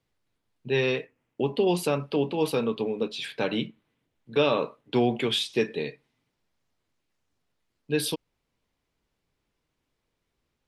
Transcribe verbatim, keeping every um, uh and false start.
で、お父さんとお父さんの友達ふたりが同居してて、で、そ